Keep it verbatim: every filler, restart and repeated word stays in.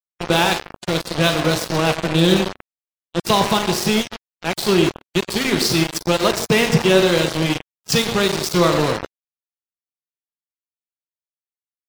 back. Trust you've had a restful afternoon. Let's all find a seat. Actually, get to your seats, but let's stand together as we sing praises to our Lord.